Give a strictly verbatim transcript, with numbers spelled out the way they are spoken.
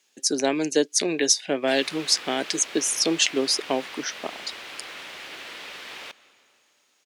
Zusammensetzung des Verwaltungsrates bis zum Schluss aufgespart.